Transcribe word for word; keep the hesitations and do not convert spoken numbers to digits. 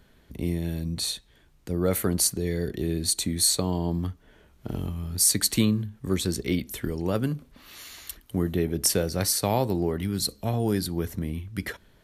And the reference there is to Psalm uh, sixteen, verses eight through eleven, where David says, I saw the Lord, he was always with me, because